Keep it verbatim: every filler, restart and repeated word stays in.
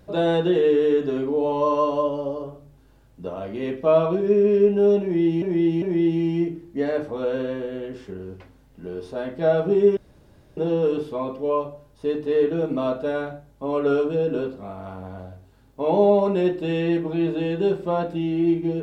Dindé de gloire, dragué par une nuit, nuit, nuit bien fraîche, le cinq avril mille neuf cent trois, c'était le matin, on levait le train. On était brisé de fatigue.